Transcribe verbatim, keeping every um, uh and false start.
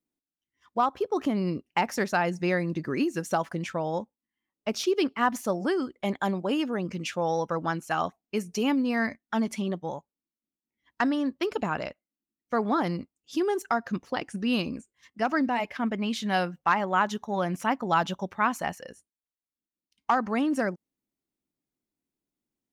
While people can exercise varying degrees of self-control, achieving absolute and unwavering control over oneself is damn near unattainable. I mean, think about it. For one, humans are complex beings governed by a combination of biological and psychological processes. Our brains are